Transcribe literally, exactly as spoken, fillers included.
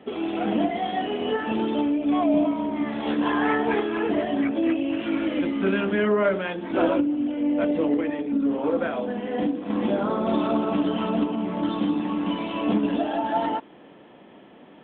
Just a little bit of romance, that's all weddings are all about.